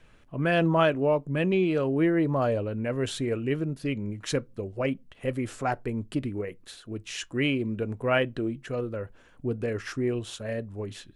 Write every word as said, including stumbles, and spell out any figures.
A man might walk many a weary mile and never see a living thing except the white, heavy flapping kittiwakes, which screamed and cried to each other with their shrill, sad voices.